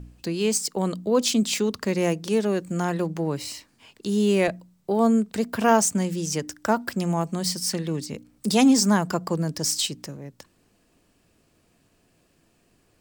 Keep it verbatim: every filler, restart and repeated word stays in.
то есть он очень чутко реагирует на любовь. И он прекрасно видит, как к нему относятся люди. Я не знаю, как он это считывает.